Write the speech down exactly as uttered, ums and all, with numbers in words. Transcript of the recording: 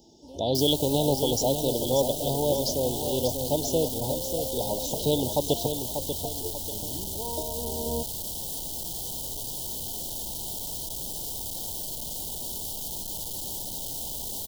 عاوز اقول لك ان احنا كنا ساعات يعني بنقعد على القهوه مثلا ايه لو خمسه حرفيا بنحضر بنحضر